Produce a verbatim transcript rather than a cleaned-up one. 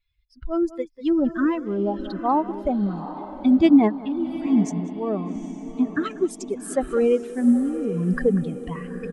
Suppose that you and I were left of all the family and didn't have any friends in the world, and I was to get separated from you and couldn't get back.